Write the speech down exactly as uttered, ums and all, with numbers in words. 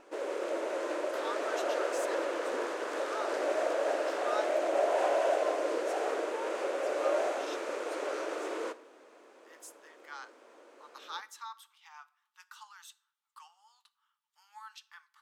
Tops we have the colors gold, orange, and